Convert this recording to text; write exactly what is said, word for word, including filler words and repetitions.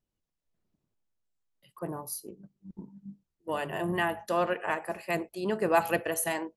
Es conocido. Bueno, es un actor acá argentino que va a representar